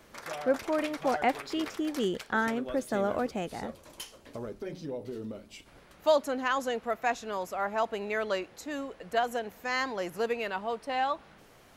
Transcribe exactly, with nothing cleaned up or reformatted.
Reporting for F G T V, I'm Priscilla Ortega. All right, thank you all very much. Fulton housing professionals are helping nearly two dozen families living in a hotel